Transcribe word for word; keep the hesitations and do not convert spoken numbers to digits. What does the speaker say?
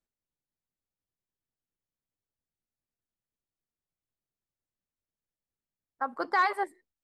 طب كنت عايزة